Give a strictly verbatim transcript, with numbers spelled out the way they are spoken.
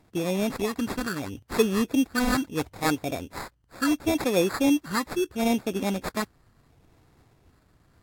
experience you're considering, so you can plan with confidence. Free cancellation helps you plan for the unexpected.